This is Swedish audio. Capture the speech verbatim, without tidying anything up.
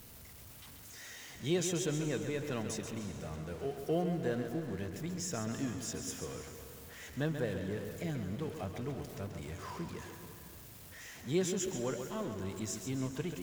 Jesus är medveten om sitt lidande och om den orättvisa han utsätts för, men väljer ändå att låta det ske. Jesus går aldrig i något riktigt